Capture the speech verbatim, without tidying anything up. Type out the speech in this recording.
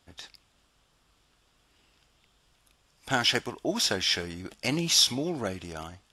PowerShape will also show you any small radii